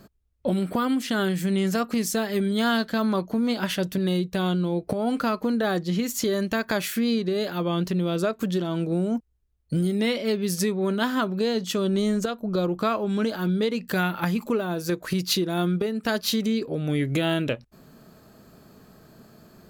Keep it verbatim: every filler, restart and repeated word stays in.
Omukwa mushanju ninza kuhisa emyaka makumi ashatu n'etaano kwonka kundagihisye ntakashwire abantu nibaza kugira ngu nyine ebizibu nahabwekyo ninza kugaruka omuri America ahi kuraaze kuhikira mbe ntakiri omu Uganda.